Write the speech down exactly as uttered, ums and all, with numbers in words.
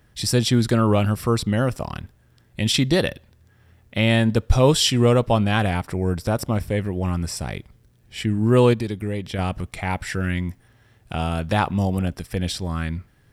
She said she was going to run her first marathon, and she did it. And the post she wrote up on that afterwards, that's my favorite one on the site. She really did a great job of capturing uh, that moment at the finish line.